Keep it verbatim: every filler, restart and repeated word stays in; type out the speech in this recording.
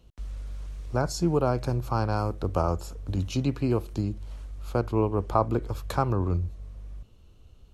Let's see what I can find out about the G D P of the Federal Republic of Cameroon.